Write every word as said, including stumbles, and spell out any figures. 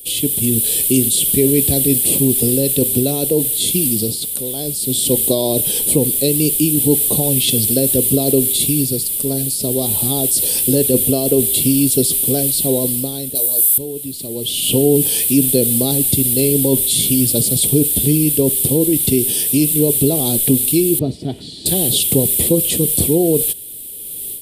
worship you in spirit and in truth. Let the blood of Jesus cleanse us, O God, from any evil conscience. Let the blood of Jesus cleanse our hearts. Let the blood of Jesus cleanse our mind, our bodies, our soul, in the mighty name of Jesus, as we plead authority in your blood to give us access to approach your throne